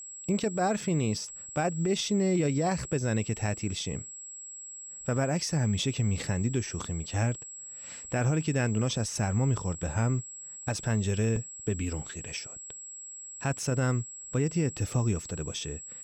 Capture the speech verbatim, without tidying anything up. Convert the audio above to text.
این که برفی نیست، بعد بشینه یا یخ بزنه که تعطیل شیم. و برعکس همیشه که میخندید و شوخی میکرد، در حالی که دندوناش از سرما میخورد به هم، از پنجره به بیرون خیره شد. حد زدم باید یه اتفاقی افتاده باشه